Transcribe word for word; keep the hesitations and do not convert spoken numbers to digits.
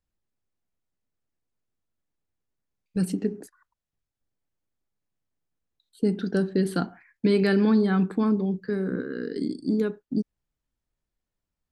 Bah, c'était- c'est tout à fait ça. Mais également, il y a un point, donc, euh, il y a,